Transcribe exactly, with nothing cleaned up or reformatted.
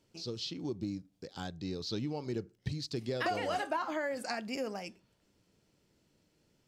So she would be the ideal. So you want me to piece together? But what about her is ideal? Like,